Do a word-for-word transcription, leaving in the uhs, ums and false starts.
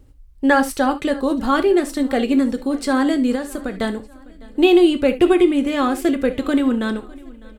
నా స్టాక్లకు భారీ నష్టం కలిగినందుకు చాలా నిరాశపడ్డాను. నేను ఈ పెట్టుబడి మీదే ఆశలు పెట్టుకొని ఉన్నాను.